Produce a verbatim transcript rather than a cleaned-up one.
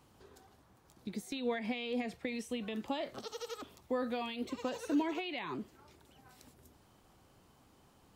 You can see where hay has previously been put. We're going to put some more hay down.